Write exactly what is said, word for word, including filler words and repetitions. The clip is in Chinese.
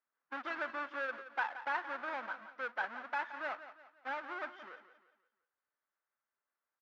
你这个就是百八十六嘛，对，百分之八十六，然后如果只